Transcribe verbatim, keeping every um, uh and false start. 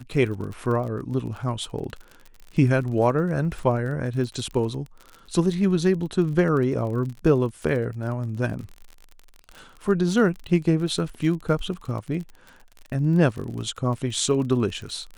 caterer for our little household. He had water and fire at his disposal, so that he was able to vary our bill of fare now and then. For dessert he gave us a few cups of coffee, and never was coffee so delicious.